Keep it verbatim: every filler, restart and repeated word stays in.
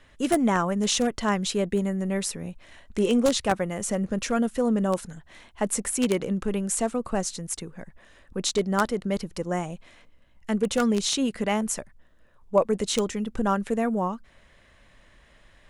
Even now, in the short time she had been in the nursery, the English governess and Matrona Filimonovna had succeeded in putting several questions to her, which did not admit of delay, and which only she could answer. What were the children to put on for their walk?